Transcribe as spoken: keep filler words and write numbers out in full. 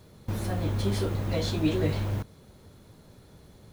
สนิทที่สุดในชีวิตเลย